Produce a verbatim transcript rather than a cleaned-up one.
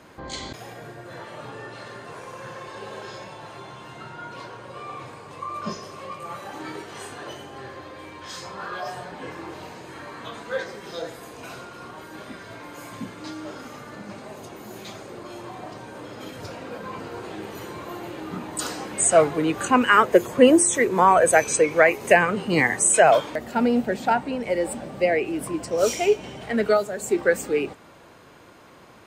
So when you come out, the Queen Street Mall is actually right down here. So if you're coming for shopping, it is very easy to locate, and the girls are super sweet.